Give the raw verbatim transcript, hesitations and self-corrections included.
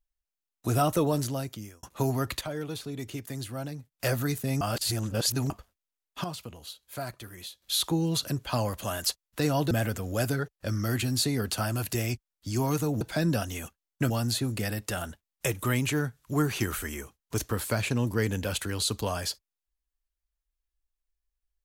Without the ones like you, who work tirelessly to keep things running, everything is up. Hospitals, factories, schools, and power plants, they all no matter the weather, emergency, or time of day, you're the depend on you, the ones who get it done. At Grainger, we're here for you with professional-grade industrial supplies.